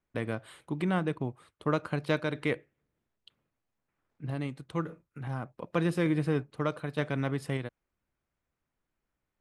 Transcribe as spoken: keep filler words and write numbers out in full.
पड़ेगा, क्योंकि ना देखो, थोड़ा खर्चा करके। नहीं नहीं, तो थोड़ा, हाँ, पर जैसे जैसे थोड़ा खर्चा करना भी सही।